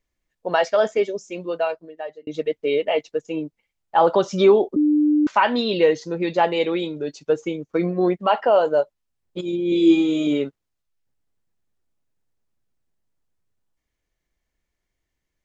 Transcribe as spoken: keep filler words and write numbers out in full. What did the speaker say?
Por mais que ela seja um símbolo da comunidade L G B T, né? Tipo assim, ela conseguiu famílias no Rio de Janeiro indo, tipo assim, foi muito bacana. E